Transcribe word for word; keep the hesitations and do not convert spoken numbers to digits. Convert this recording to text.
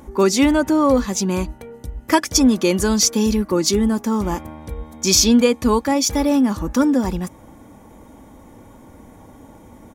五重塔をはじめ、各地に現存している五重塔は地震で倒壊した例がほとんどあります。